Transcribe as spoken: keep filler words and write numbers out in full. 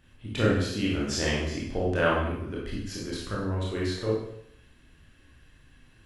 He turned to Stephen, saying as he pulled down the peaks of his primrose waistcoat,